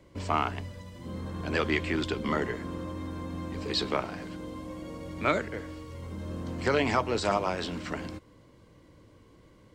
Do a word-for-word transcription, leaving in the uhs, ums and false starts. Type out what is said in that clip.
Fine. And they'll be accused of murder if they survive. Murder? Killing helpless allies and friends.